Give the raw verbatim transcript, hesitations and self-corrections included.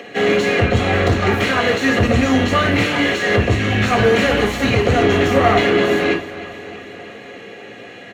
If knowledge is the new money, I will never see another drop.